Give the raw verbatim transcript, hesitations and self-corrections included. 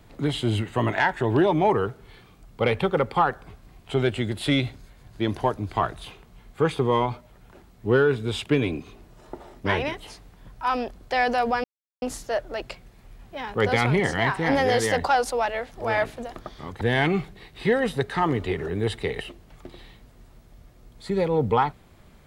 This is from an actual real motor, but I took it apart so that you could see the important parts. First of all, where's the spinning magnets? Um, they're the ones that, like, yeah, right down ones. here, right? Yeah. Yeah, and then there's the coils of wire, wire right. for the... Okay. Then, here's the commutator in this case. See that little black